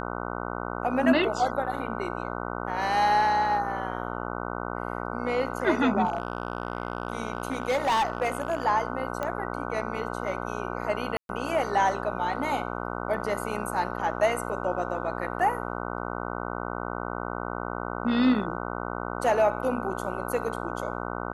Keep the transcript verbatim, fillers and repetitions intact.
अब मैंने मिर्च? बहुत बड़ा हिंट दे दिया। मिर्च है जवाब कि ठीक है। लाल, वैसे तो लाल मिर्च है पर ठीक है मिर्च है कि हरी डंडी है, लाल कमान है और जैसे इंसान खाता है इसको तौबा तौबा करता है। हम्म चलो अब तुम पूछो, मुझसे कुछ पूछो।